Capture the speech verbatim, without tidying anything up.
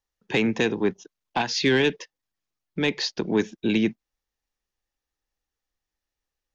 painted with azurite mixed with lead